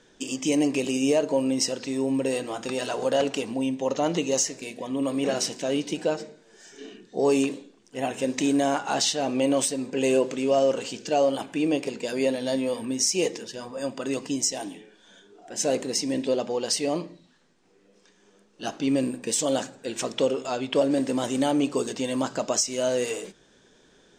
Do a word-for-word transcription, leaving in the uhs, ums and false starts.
Y tienen que lidiar con una incertidumbre en materia laboral que es muy importante y que hace que cuando uno mira las estadísticas, hoy en Argentina haya menos empleo privado registrado en las pymes que el que había en el año dos mil siete, o sea, hemos perdido quince años. A pesar del crecimiento de la población, las pymes, que son las, el factor habitualmente más dinámico y que tiene más capacidad de,